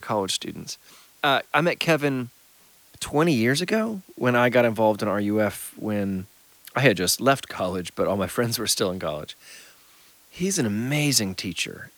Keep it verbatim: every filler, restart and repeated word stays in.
college students. Uh, I met Kevin twenty years ago when I got involved in R U F when I had just left college, but all my friends were still in college. He's an amazing teacher,